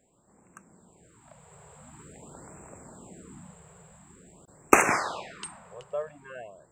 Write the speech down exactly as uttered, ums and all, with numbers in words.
one thirty-nine.